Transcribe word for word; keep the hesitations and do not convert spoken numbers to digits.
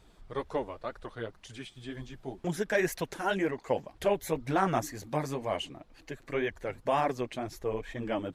rockowa, tak? Trochę jak trzydzieści dziewięć i pół. Muzyka jest totalnie rockowa. To, co dla nas jest bardzo ważne w tych projektach, bardzo często sięgamy